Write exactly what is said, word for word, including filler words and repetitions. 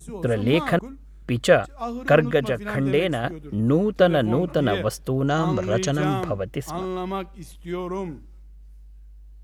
चित्रलेखनमपि च कर्गजखण्डेन नूतननूतनवस्तूनां रचनं भवति स्म।